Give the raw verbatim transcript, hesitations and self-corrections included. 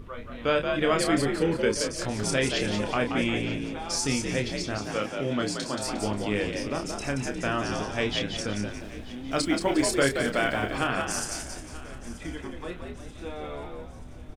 But, you know, as we record this conversation, I've been seeing patients now for almost twenty-one years. So that's tens of thousands of patients. And as we've probably spoken about in the past,